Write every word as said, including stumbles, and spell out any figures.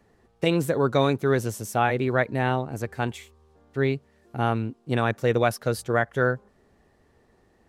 things that we're going through as a society right now, as a country. Um, you know, I play the West Coast director.